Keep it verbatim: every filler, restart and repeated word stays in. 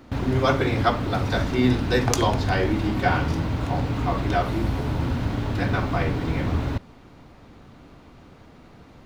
คุณวิวัฒน์เป็นไงครับหลังจากที่ได้ทดลองใช้วิธีการของคราวที่แล้วที่ผมแนะนำไปเป็นยังไงบ้าง